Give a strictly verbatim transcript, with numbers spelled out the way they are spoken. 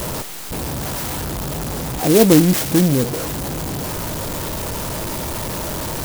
А я боюсь, что нет.